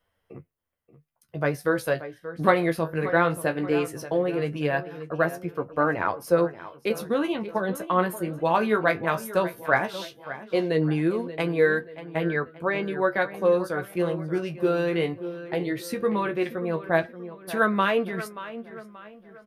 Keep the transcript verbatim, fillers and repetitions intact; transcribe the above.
Vice versa, Vice versa, running yourself into the ground seven days is only going to be a, a recipe for burnout. So it's really important to honestly, while you're right now still fresh in the new and your and your brand new workout clothes are feeling really good and and you're super motivated for meal prep, to remind yourself